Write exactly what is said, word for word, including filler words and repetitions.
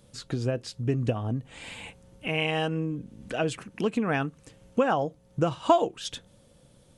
because that's been done. And I was looking around. Well, the host